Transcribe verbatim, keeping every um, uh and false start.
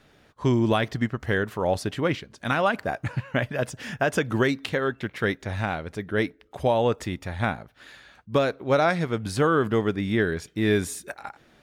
who like to be prepared for all situations. And I like that, right? That's that's a great character trait to have. It's a great quality to have. But what I have observed over the years is